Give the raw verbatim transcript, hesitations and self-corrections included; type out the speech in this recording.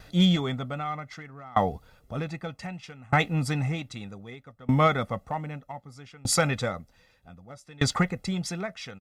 E U in the banana trade row. Political tension heightens in Haiti in the wake of the murder of a prominent opposition senator. And the West Indies cricket team selection